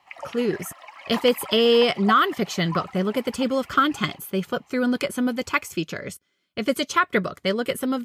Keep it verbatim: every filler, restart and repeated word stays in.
clues. If it's a nonfiction book, they look at the table of contents. They flip through and look at some of the text features. If it's a chapter book, they look at some of